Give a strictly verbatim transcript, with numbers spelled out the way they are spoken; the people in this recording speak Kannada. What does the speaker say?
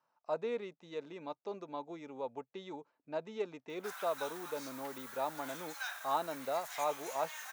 ಅದೇ ರೀತಿಯಲ್ಲಿ ಮತ್ತೊಂದು ಮಗು ಇರುವ ಬುಟ್ಟಿಯು ನದಿಯಲ್ಲಿ ತೇಲುತ್ತಾ ಬರುವುದನ್ನು ನೋಡಿ ಬ್ರಾಹ್ಮಣನು ಆನಂದ ಹಾಗೂ ಆಶ್